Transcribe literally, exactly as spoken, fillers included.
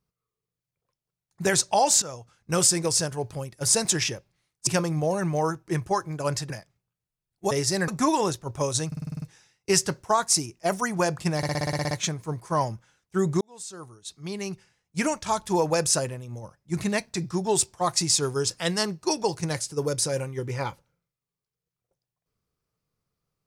There's also no single central point of censorship. It's becoming more and more important on today. What internet Google is proposing is to proxy every web connection from Chrome through Google servers, meaning you don't talk to a website anymore. You connect to Google's proxy servers, and then Google connects to the website on your behalf.